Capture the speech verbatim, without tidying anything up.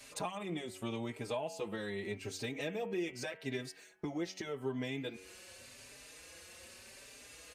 Ohtani news for the week is also very interesting. M L B executives who wish to have remained an